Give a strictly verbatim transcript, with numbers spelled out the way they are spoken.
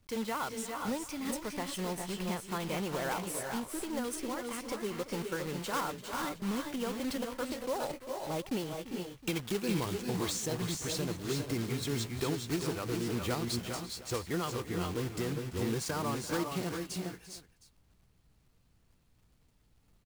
LinkedIn Jobs. LinkedIn has professionals you can't find anywhere else, including those who aren't actively looking for a new job, but might be open to the perfect role, like me. In a given month, over seventy percent of LinkedIn users don't visit other leading job sites. So if you're not looking on LinkedIn, you'll miss out on great candidates.